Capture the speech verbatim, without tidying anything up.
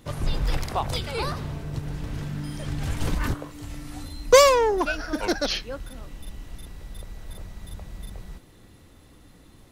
Fuck. Oh,